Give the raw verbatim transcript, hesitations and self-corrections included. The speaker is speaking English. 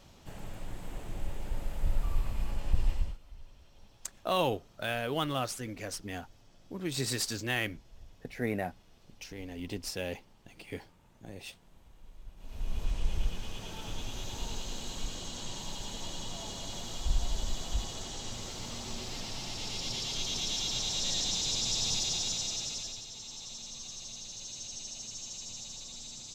Oh, uh, one last thing, Casimir. What was your sister's name? Katrina. Katrina, you did say. Thank you. I sh